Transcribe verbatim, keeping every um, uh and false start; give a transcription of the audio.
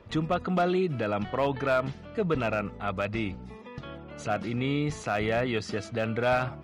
Jumpa kembali dalam program Kebenaran Abadi. Saat ini saya Yosias Dandra